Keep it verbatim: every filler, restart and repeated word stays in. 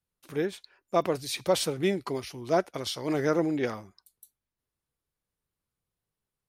Després va participar servint com a soldat a la Segona Guerra Mundial.